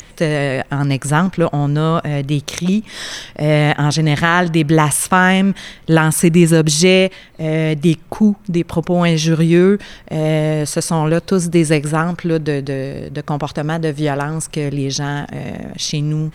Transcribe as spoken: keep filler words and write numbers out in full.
Euh, en exemple, là, on a euh, des cris, euh, en général des blasphèmes, lancer des objets, euh, des coups, des propos injurieux. Euh, ce sont là tous des exemples là, de, de, de comportements de violence que les gens euh, chez nous